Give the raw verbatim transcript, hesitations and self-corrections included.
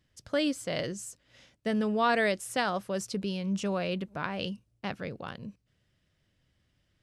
places, then the water itself was to be enjoyed by everyone.